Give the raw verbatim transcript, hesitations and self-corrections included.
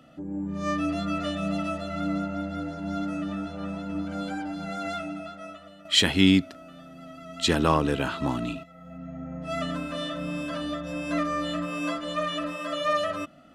شهید جلال رحمانی.